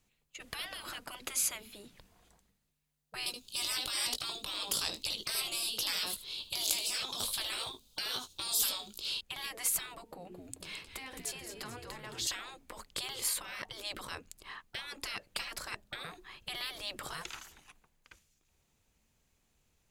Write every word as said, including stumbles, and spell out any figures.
Tu peux nous raconter sa vie? Oui, il répète en ventre, il a né grave, il devient orphelin à onze ans. Il le descend beaucoup. Tertius donne de l'argent pour qu'il soit libre. Un, deux, quatre, un, il est libre.